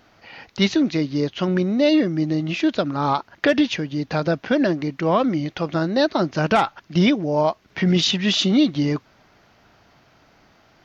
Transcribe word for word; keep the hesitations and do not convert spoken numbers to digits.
디승제의 총민 내유민의 니슈점라 거리초지 다다 편한게 도와미 톱산 내단 자다 리워 피미십주 신이지